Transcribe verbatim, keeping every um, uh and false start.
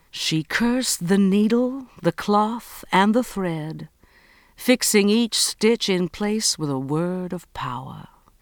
She cursed the needle, the cloth, and the thread, fixing each stitch in place with a word of power.